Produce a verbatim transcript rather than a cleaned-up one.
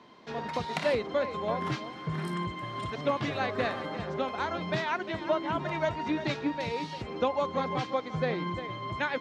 Motherfucking stage, first of all. It's gonna be like that. It's gonna, I don't, man, I don't give a fuck how many records you think you made. Don't walk across my fucking stage. Now, if